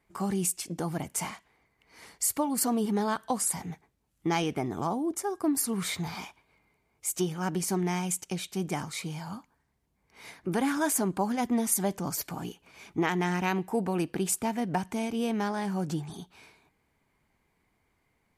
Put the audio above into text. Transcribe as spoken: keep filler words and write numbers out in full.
korisť do vreca. Spolu som ich mala osem. Na jeden lov celkom slušné. Stihla by som nájsť ešte ďalšieho? Vrhla som pohľad na svetlospoj. Na náramku boli pri stave batérie malé hodiny.